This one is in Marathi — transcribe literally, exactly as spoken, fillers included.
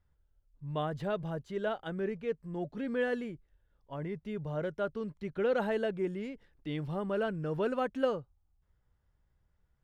माझ्या भाचीला अमेरिकेत नोकरी मिळाली आणि ती भारतातून तिकडं राहायला गेली तेव्हा मला नवल वाटलं.